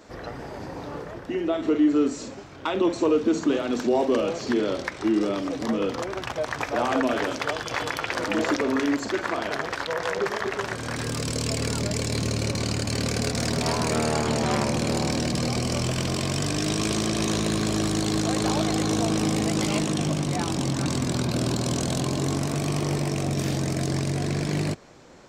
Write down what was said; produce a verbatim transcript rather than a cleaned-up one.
Vielen Dank für dieses eindrucksvolle Display eines Warbirds hier über dem Himmel der Anlage. Die Supermarine Spitfire.